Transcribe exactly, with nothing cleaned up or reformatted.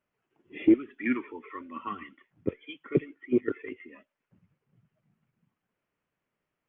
She was beautiful from behind, but he couldn't see her face yet.